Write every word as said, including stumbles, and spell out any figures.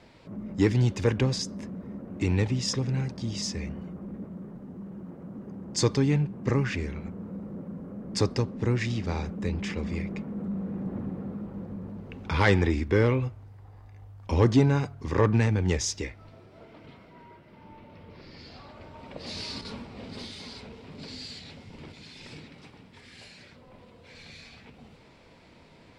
Je v ní tvrdost i nevýslovná tíseň. Co to jen prožil? Co to prožívá ten člověk? Heinrich Böll, Hodina v rodném městě.